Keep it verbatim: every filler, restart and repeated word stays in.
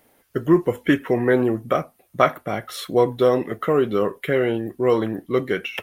A group of people, many with backpacks, walk down a corridor carrying rolling luggage.